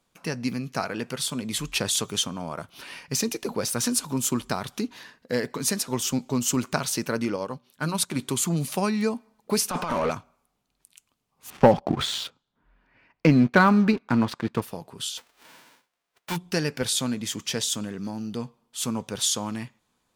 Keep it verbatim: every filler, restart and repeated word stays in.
a diventare le persone di successo che sono ora. E sentite questa, senza consultarti, eh, senza cons- consultarsi tra di loro, hanno scritto su un foglio questa parola: focus. Entrambi hanno scritto focus. Tutte le persone di successo nel mondo sono persone